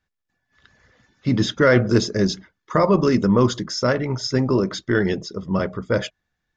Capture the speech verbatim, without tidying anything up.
He described this as "probably the most exciting single experience of my profession".